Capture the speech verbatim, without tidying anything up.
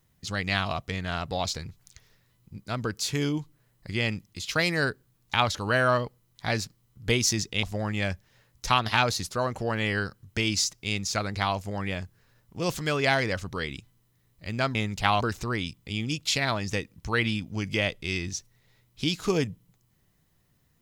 right now up in uh, Boston. Number two, again, his trainer, Alex Guerrero, has bases in California. Tom House, his throwing coordinator, based in Southern California. A little familiarity there for Brady. And number in Number three, a unique challenge that Brady would get is he could